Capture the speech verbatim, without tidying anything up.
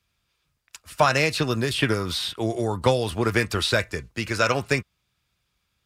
financial initiatives or, or goals would have intersected, because I don't think